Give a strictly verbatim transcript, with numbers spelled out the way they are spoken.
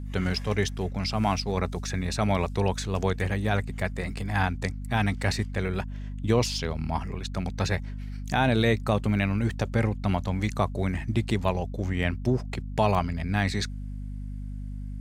esteettömyys todistuu, kun saman suorituksen ja samoilla tuloksilla voi tehdä jälkikäteenkin äänten, äänen käsittelyllä, jos se on mahdollista, mutta se äänen leikkautuminen on yhtä peruuttamaton vika kuin digivalokuvien puhkipalaminen. Näin siis